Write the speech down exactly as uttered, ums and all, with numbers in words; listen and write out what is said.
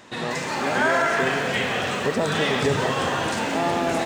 What time is it again? Uh,